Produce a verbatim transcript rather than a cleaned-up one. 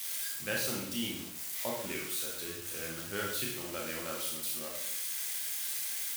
Hvad er sådan din oplevelse af det? Man hører tit nogen, der nævner, at hvis man smider